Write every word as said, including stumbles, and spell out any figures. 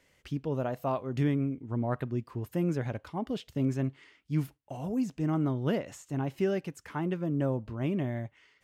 people that I thought were doing remarkably cool things or had accomplished things. And you've always been on the list. And I feel like it's kind of a no-brainer